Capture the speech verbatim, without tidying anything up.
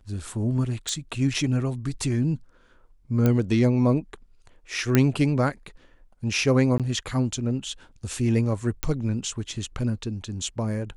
"The former executioner of Bethune," murmured the young monk, shrinking back and showing on his countenance the feeling of repugnance which his penitent inspired.